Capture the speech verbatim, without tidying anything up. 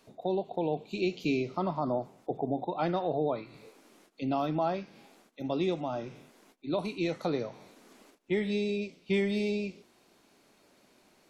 kolo kolo ki e ki hano hano o ka moku aina o Hawaii. E nai mai, e malio mai, i lohi ia ka leo. Hear ye, hear ye.